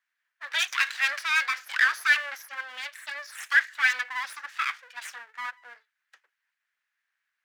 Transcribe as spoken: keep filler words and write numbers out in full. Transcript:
Bild erkannte, dass die Aussagen des jungen Mädchens Stoff für eine größere Veröffentlichung boten.